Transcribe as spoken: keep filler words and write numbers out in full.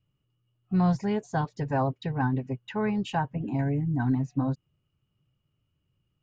Moseley itself developed around a Victorian shopping area known as Moseley.